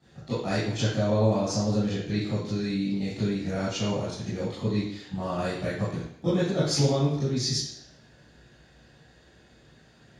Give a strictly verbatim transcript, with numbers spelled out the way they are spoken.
to aj očakávalo, ale samozrejme, že príchod niektorých hráčov, respektíve odchody, ma aj prekvapil. Poďme teda k Slovanu, ktorý si